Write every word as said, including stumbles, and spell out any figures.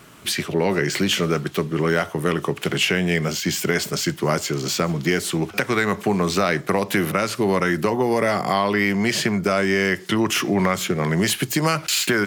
psihologa i slično, da bi to bilo jako veliko opterećenje i stresna situacija za samu djecu. Tako da ima puno za i protiv razgovora i dogovora, ali mislim da je ključ u nacionalnim ispitima. Sljedeće